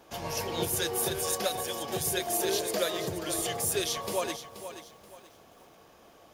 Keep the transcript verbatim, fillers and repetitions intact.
Toujours en sept sept six quatre zéro deux sexe jusqu'à Yegou le succès, j'y crois les